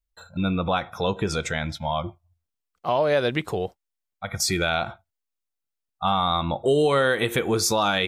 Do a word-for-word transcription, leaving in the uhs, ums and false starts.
and then the black cloak is a transmog. Oh yeah, that'd be cool. I could see that. Um, or if it was like